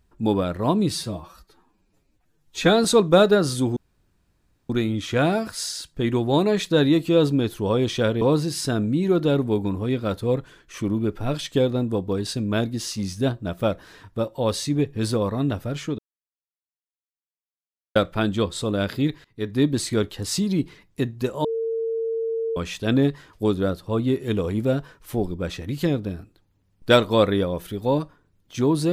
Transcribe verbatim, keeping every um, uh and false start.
مبرا می ساخت. چند سال بعد از ظهور این شخص، پیروانش در یکی از متروهای شهر گاز سمی را در واگن‌های قطار شروع به پخش کردند و باعث مرگ سیزده نفر و آسیب هزاران نفر شد. در پنجاه سال اخیر عده بسیار کثیری ادعا داشتن قدرت‌های الهی و فوق بشری کردند. در قاره آفریقا جوزف